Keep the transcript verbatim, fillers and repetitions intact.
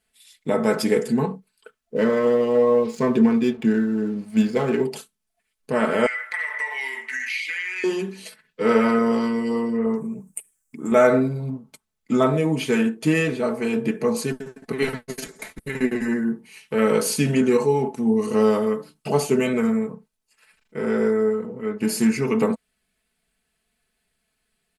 là-bas directement, euh, sans demander de visa et autres. Par, euh, par rapport au budget, euh, l'an- l'année où j'ai été, j'avais dépensé presque euh, six mille euros pour euh, trois semaines euh, euh, de séjour dans